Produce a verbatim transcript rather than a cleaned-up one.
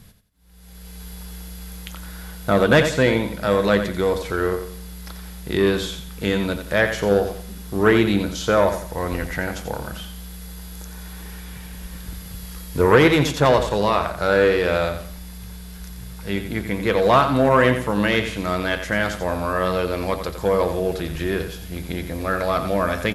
Now the next thing I would like to go through is in the actual rating itself on your transformers. The ratings tell us a lot. I, uh, you, you can get a lot more information on that transformer other than what the coil voltage is. You, you can learn a lot more, and I think